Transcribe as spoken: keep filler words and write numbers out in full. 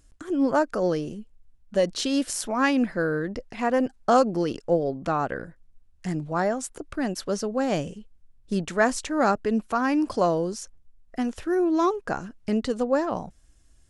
Unluckily, the chief swineherd had an ugly old daughter, and whilst the prince was away, he dressed her up in fine clothes and threw Ilonka into the well.